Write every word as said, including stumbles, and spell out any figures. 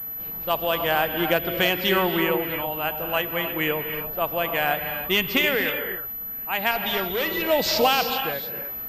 stuff like that. You got the fancier wheels and all that, the lightweight wheel, stuff like that. The interior, I have the original slapstick